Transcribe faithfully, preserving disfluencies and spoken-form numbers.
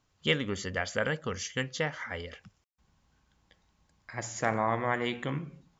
Kelgusi darslarda ko'rishguncha xayr. Assalomu alaykum.